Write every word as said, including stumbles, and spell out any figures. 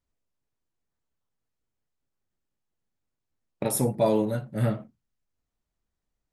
Para São Paulo, né? Aham.